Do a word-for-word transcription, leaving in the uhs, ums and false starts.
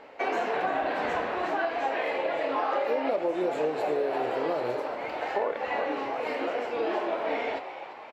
¿Quién la podía hacer este celular, eh? Joder.